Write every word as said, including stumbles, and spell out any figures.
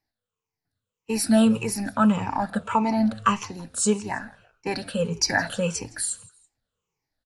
His name is in honor of the prominent athlete Zulia, dedicated to athletics.